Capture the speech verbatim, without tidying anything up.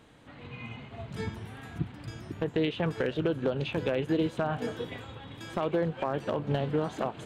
Ito yung syempre, sulod-lo na siya guys. Dito sa southern part of Negros Occidental.